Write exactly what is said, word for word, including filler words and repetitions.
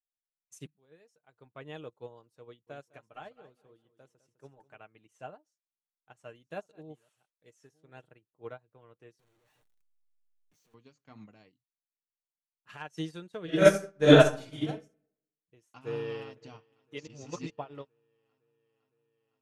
Si puedes, acompáñalo con cebollitas cambray o cebollitas así como caramelizadas, asaditas. Uf, esa es una ricura, como no te des una idea. Cebollas cambray. Ajá, sí, son cebollitas de las chiquitas. Este, Ah, ya. tienen Sí, como sí, un sí. palo.